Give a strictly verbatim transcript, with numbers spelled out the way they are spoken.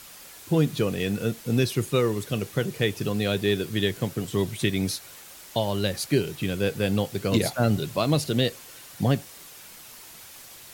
point, Johnny, and, and this referral was kind of predicated on the idea that video conference oral proceedings are less good. You know, they're, they're not the gold yeah. standard. But I must admit, my